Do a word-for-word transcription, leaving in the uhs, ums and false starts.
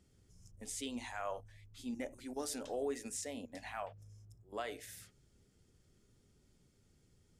and seeing how he ne- he wasn't always insane, and how life